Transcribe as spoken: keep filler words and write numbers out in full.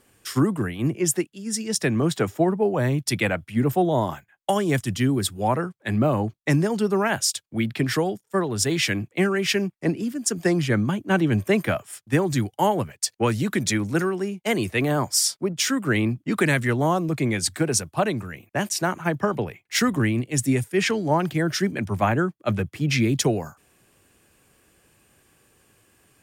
TruGreen is the easiest and most affordable way to get a beautiful lawn. All you have to do is water and mow, and they'll do the rest. Weed control, fertilization, aeration, and even some things you might not even think of. They'll do all of it, while you can do literally anything else. With TruGreen, you can have your lawn looking as good as a putting green. That's not hyperbole. TruGreen is the official lawn care treatment provider of the P G A Tour.